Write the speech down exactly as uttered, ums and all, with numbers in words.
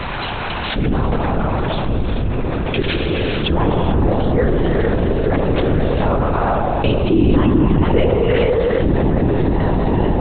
eighty-six